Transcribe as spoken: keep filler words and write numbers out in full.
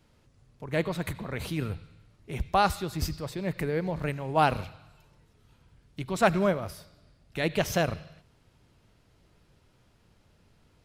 Porque hay cosas que corregir, espacios y situaciones que debemos renovar y cosas nuevas que hay que hacer.